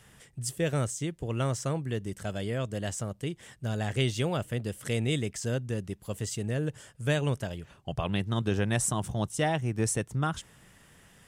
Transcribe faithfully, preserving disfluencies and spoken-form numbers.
différenciée pour l'ensemble des travailleurs de la santé dans la région afin de freiner l'exode des professionnels vers l'Ontario. On parle maintenant de Jeunesse sans frontières et de cette marche